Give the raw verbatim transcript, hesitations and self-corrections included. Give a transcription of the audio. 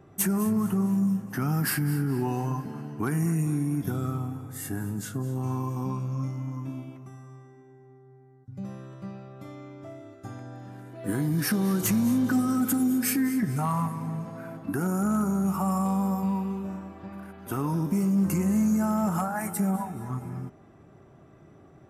就懂这是我唯一的线索。人说情歌总是老的好，走遍天涯海角